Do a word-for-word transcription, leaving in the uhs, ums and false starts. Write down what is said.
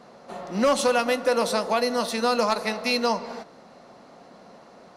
no solamente a los sanjuaninos, sino a los argentinos,